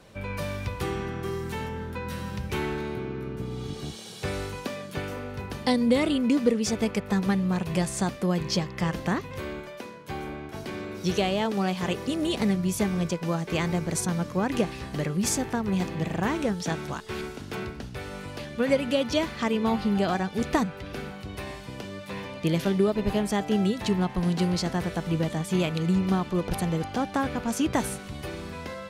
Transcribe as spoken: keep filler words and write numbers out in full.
Anda rindu berwisata ke Taman Marga Satwa Jakarta? Jika ya, mulai hari ini Anda bisa mengajak buah hati Anda bersama keluarga berwisata melihat beragam satwa. Mulai dari gajah, harimau hingga orang utan. Di level dua P P K M saat ini, jumlah pengunjung wisata tetap dibatasi yakni lima puluh persen dari total kapasitas.